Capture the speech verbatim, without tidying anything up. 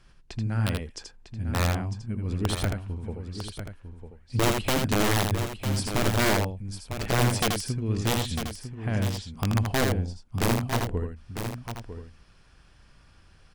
tonight, now. It was a respectful voice. And you can do it, in spite of all, heresy of civilization has, on the whole, gone upward, gone upward.